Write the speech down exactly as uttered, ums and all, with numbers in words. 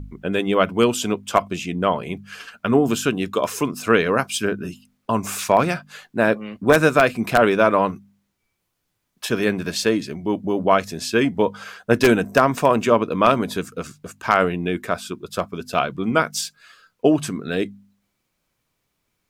and then you had Wilson up top as your nine, and all of a sudden you've got a front three who are absolutely on fire. Now, mm. whether they can carry that on to the end of the season, we'll, we'll wait and see. But they're doing a damn fine job at the moment of, of, of powering Newcastle up the top of the table, and that's ultimately